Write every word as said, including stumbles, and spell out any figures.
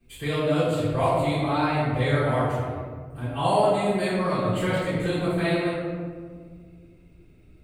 Field Notes is brought to you by Bear Archery, an all-new member of the trusted Kuma family